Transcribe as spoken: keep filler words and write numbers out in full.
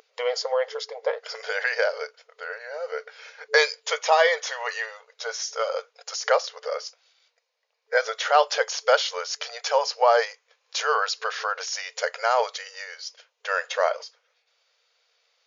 doing some more interesting things. There you have it. There you have it. And to tie into what you just uh, discussed with us, as a trial tech specialist, can you tell us why jurors prefer to see technology used during trials?